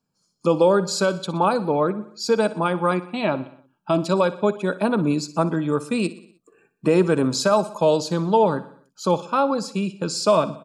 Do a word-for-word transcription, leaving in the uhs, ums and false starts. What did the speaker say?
The Lord said to my Lord, sit at my right hand, until I put your enemies under your feet. David himself calls him Lord, so how is he his son?